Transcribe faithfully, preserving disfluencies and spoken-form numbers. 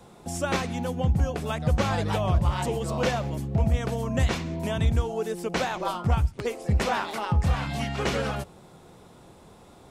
Side, you know I'm built like a bodyguard. So it's whatever, from here on out. Now they know what it's about. Props, pics, and clout. Keep it real.